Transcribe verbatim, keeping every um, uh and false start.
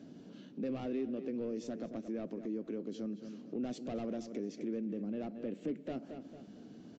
de Madrid, no tengo esa capacidad porque yo creo que son unas palabras que describen de manera perfecta